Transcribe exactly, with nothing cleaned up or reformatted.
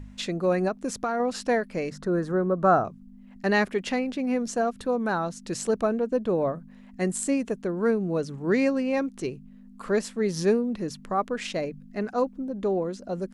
going up the spiral staircase to his room above, and after changing himself to a mouse to slip under the door and see that the room was really empty, Chris resumed his proper shape and opened the doors of the